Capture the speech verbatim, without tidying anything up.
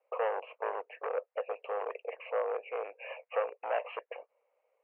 cross over to a eventually exploration from Mexico.